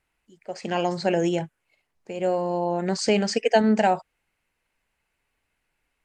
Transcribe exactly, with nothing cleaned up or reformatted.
y cocinarla un solo día. Pero no sé, no sé qué tan trabajo.